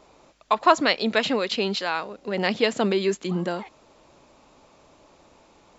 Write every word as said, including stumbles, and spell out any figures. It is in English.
of course my impression will change lah when I hear somebody use Tinder